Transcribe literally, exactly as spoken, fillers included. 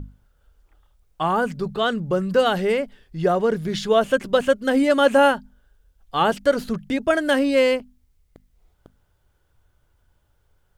आज दुकान बंद आहे यावर विश्वासच बसत नाहीये माझा! आज तर सुट्टी पण नाहीये.